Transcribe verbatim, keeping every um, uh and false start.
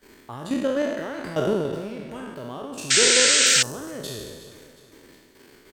આજે તમે કાંઈ ખાધું નથી, પણ તમારું શુગર લેવલ સામાન્ય છે.